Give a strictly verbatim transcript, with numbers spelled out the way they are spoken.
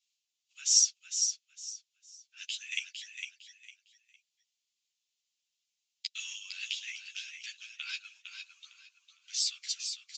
بس بس بس بس هتلاقيك هتلاقيك هتلاقيك هتلاقيك اه هتلاقيك بقى بتاكل احلى مكرونه بالصلصه.